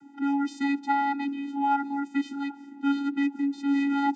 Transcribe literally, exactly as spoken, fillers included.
More save time and use water more efficiently. Those are the big things to leave out.